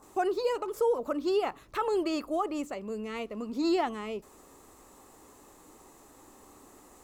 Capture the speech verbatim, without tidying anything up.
คนเหี้ยต้องสู้กับคนเหี้ยถ้ามึงดีกูก็ดีใส่มึงไงแต่มึงเหี้ยไง